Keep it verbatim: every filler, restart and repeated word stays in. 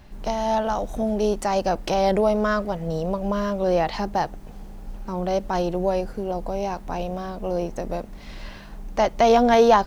แกเราคงดีใจกับแกด้วยมากกว่านี้มากๆเลยอะถ้าแบบเราได้ไปด้วยคือเราก็อยากไปมากเลยแต่แบบแต่แต่ยังไงอยาก